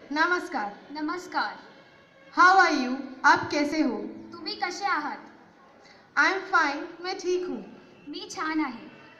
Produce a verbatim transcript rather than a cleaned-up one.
नमस्कार. नमस्कार. How are you? आप कैसे हो? तुम्ही कसे आहात? I am fine. मैं ठीक हूँ. मी छान आहे.